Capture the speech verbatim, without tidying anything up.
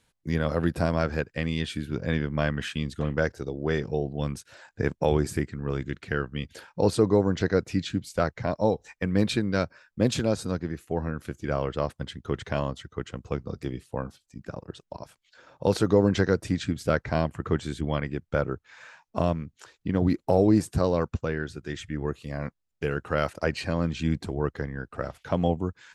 you know, every time I've had any issues with any of my machines, going back to the way old ones, they've always taken really good care of me. Also, go over and check out teach hoops dot com. Oh, and mention uh, mention us, and they'll give you four hundred fifty dollars off. Mention Coach Collins or Coach Unplugged, they'll give you four hundred fifty dollars off. Also, go over and check out teach hoops dot com for coaches who want to get better. Um, you know, we always tell our players that they should be working on their craft. I challenge you to work on your craft. Come over